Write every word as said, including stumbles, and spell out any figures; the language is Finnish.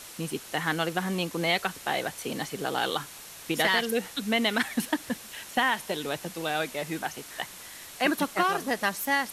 niin sitten hän oli vähän niin kuin ne ekat päivät siinä sillä lailla pidätellyt, Sääst. menemään, säästellyt, että tulee oikein hyvä sitten. Ei, mutta se on karseeta, jos